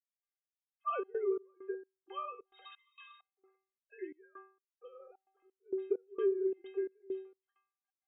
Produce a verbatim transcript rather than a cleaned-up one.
I really like it. Wow. There you go. Uh, it's definitely interesting.